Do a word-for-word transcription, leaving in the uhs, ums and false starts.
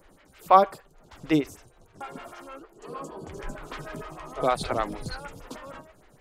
Fuck this. Clash Ramos.